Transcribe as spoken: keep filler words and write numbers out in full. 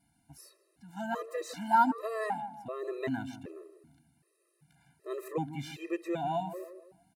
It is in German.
Du verdammte Schlampe! Das war eine Männerstimme. Dann flog die Schiebetür auf